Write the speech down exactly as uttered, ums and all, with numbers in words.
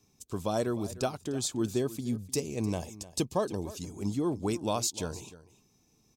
Provider with doctors who are there for you day and night to partner with you in your weight loss journey.